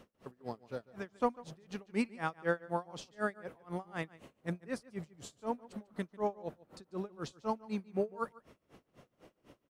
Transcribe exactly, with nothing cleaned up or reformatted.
you want to share. There's so much digital media out there, and we're all sharing it online, and this gives you so much more control to deliver so many more